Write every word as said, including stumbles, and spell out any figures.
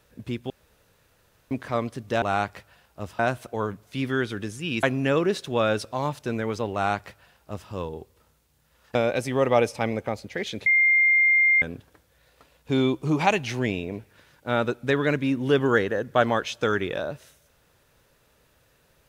People come to death, lack of death or fevers or disease. I noticed was often there was a lack of hope. Uh, as he wrote about his time in the concentration camp, who, who had a dream uh, that they were going to be liberated by March thirtieth.